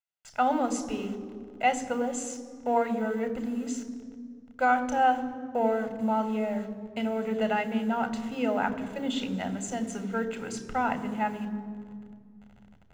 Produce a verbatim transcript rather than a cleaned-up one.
Almost be Aeschylus or Euripides, Goethe or Moliere, in order that I may not feel after finishing them a sense of virtuous pride in having